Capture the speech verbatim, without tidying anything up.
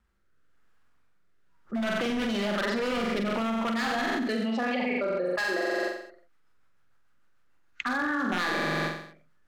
No tengo ni idea, por eso digo que no conozco nada, entonces no sabía qué contestarle. Ah, vale.